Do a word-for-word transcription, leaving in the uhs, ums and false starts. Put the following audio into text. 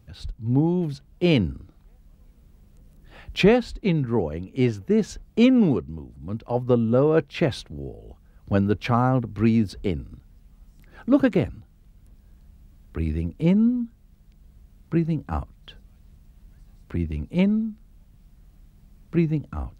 chest moves in. Chest in drawing is this inward movement of the lower chest wall when the child breathes in. Look again. Breathing in, breathing out. Breathing in, breathing out.